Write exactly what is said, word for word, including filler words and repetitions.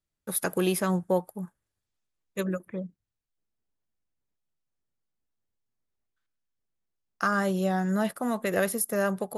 te obstaculiza un poco, te bloquea. Ah, ya, no es como que a veces te da un poco